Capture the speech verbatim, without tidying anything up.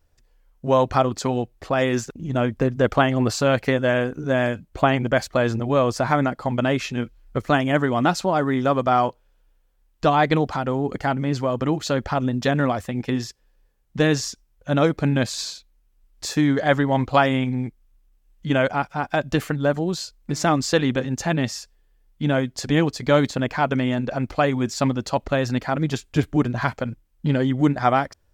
World Padel Tour players, you know, they're, they're playing on the circuit, they're they're playing the best players in the world. So having that combination of, of playing everyone, that's what I really love about Diagonal Padel Academy as well, but also padel in general, I think, is there's an openness to everyone playing, you know, at, at, at different levels. It sounds silly, but in tennis, you know, to be able to go to an academy and, and play with some of the top players in the academy just, just wouldn't happen. You know, you wouldn't have access.